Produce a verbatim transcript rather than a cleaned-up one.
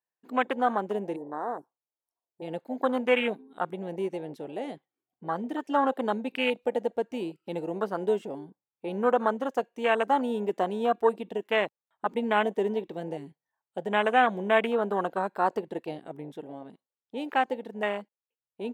உனக்கு மட்டும் தான் மந்திரம் தெரியுமா? எனக்கும் கொஞ்சம் தெரியும் அப்படின்னு வந்தியத்தேவன் சொல்ல, மந்திரத்துல உனக்கு நம்பிக்கை ஏற்பட்டதை பத்தி எனக்கு ரொம்ப சந்தோஷம். என்னோட மந்திர சக்தியால தான் நீ இங்க தனியா போய்கிட்டு இருக்க அப்படின்னு நானும் தெரிஞ்சுக்கிட்டு வந்தேன். அதனாலதான் நான் முன்னாடியே வந்து உனக்காக காத்துக்கிட்டு இருக்கேன் அப்படின்னு சொல்லுவான் அவன். ஏன் காத்துக்கிட்டு இருந்த? ஏன்